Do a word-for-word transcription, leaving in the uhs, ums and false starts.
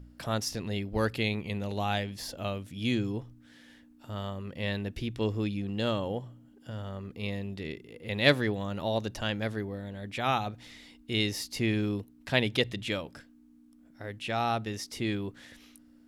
constantly working in the lives of you um, and the people who you know um, and and everyone all the time, everywhere. And our job is to kind of get the joke. Our job is to